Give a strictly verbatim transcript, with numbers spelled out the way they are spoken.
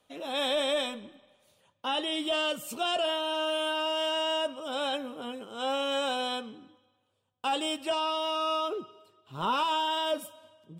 علي أصغر علي جان هست